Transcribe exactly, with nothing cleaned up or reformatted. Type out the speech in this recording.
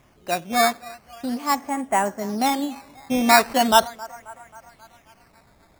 Governor, he had ten thousand men, he marched them up